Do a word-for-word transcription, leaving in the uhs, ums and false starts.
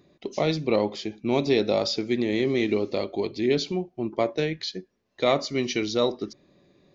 Tu aizbrauksi, nodziedāsi viņa iemīļotāko dziesmu un pateiksi, kāds viņš ir zelta ceļš.